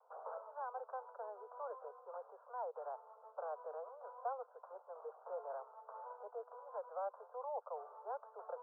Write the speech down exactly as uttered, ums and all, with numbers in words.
Книга американского историка Тимоти Снайдера про тиранію стала сусветным бестселлером. Эта книга двадцать урокаў, як супраць